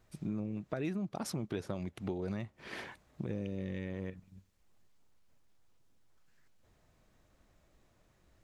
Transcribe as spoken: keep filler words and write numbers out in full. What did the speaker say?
Não, Paris não passa uma impressão muito boa, né? É,